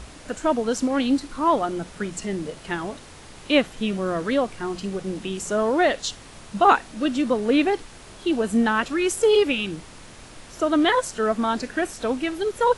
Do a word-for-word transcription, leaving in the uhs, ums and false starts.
the trouble this morning to call on the pretended Count. If he were a real Count, he wouldn't be so rich. But, would you believe it? He was not receiving. So the master of Monte Cristo gives himself